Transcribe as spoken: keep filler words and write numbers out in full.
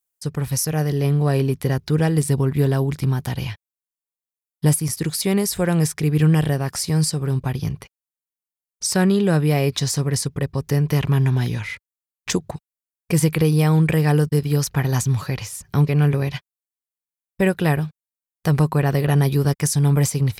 Su profesora de lengua y literatura les devolvió la última tarea. Las instrucciones fueron escribir una redacción sobre un pariente. Sonny lo había hecho sobre su prepotente hermano mayor, Chuku, que se creía un regalo de Dios para las mujeres, aunque no lo era. Pero claro, tampoco era de gran ayuda que su nombre significaba